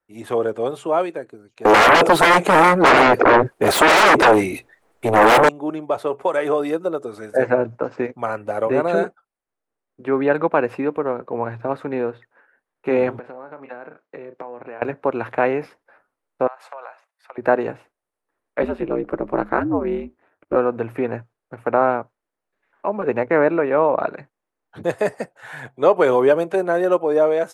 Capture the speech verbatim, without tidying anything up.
y sobre todo en su hábitat, que, que tú sabes que es, es su hábitat y, y no hay ningún invasor por ahí jodiéndolo, entonces exacto, sí. mandaron de a nada. Yo vi algo parecido, pero como en Estados Unidos, que uh-huh. empezaron a caminar eh, pavos reales por las calles, todas solas, solitarias. Eso sí lo vi, pero por acá no vi lo de los delfines. Me fuera... Hombre, tenía que verlo yo, vale. No, pues obviamente nadie lo podía ver